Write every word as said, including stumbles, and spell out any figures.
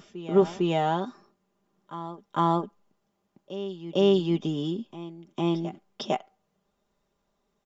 rupiah, out, A U D, and kyat.